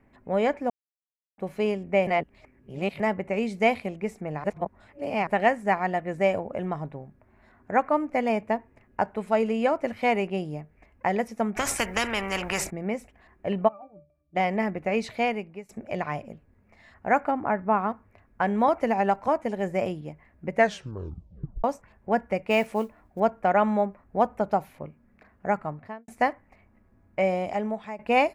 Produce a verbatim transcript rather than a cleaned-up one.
ويطلق طفيل داخل اللحنة بتعيش داخل جسم العدسة لتتغذى على غذائه المهضوم. رقم ثلاثة، الطفيليات الخارجية التي تمتص الدم من الجسم مثل البعوض لأنها بتعيش خارج جسم العائل. رقم أربعة، أنماط العلاقات الغذائية بتشمل والتكافل والترمم والتطفل. رقم خمسة، المحاكاة